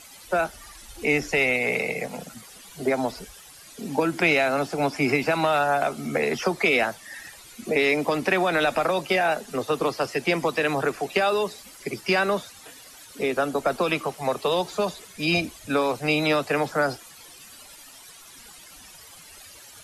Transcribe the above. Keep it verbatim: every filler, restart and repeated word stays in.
es, eh, digamos, golpea, no sé cómo se dice, se llama, eh, choquea. Eh, encontré, bueno, en la parroquia, nosotros hace tiempo tenemos refugiados cristianos, eh, tanto católicos como ortodoxos, y los niños tenemos unas